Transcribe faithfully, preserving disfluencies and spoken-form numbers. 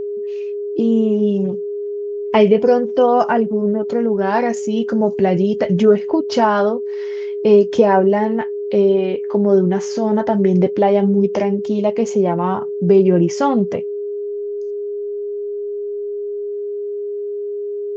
Y hay de pronto algún otro lugar así como playita. Yo he escuchado eh, que hablan eh, como de una zona también de playa muy tranquila que se llama Bello Horizonte.